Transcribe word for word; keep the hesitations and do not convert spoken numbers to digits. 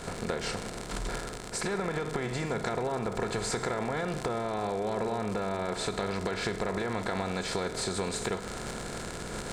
Дальше. Следом идет поединок Орландо против Сакраменто. У Орландо все так же большие проблемы. Команда начала этот сезон с трех